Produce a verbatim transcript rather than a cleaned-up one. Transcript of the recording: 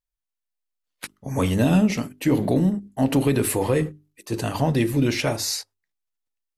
Au Moyen Âge, Turgon, entouré de forêts, était un rendez-vous de chasse.